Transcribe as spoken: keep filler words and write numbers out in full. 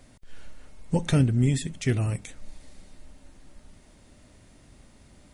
What kind of music do you like?